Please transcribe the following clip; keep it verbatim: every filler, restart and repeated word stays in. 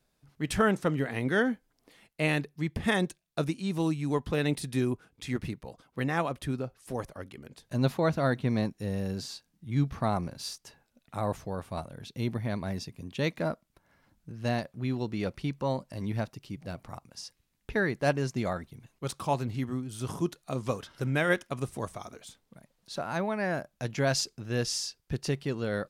Return from your anger and repent of the evil you were planning to do to your people. We're now up to the fourth argument. And the fourth argument is, you promised our forefathers, Abraham, Isaac, and Jacob, that we will be a people, and you have to keep that promise. Period. That is the argument. What's called in Hebrew, zechut avot, the merit of the forefathers. Right. So I want to address this particular